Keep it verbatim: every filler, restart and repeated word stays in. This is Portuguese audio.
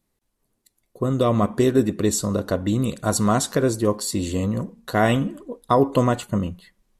Quando há uma perda de pressão da cabine, as máscaras de oxigênio caem automaticamente.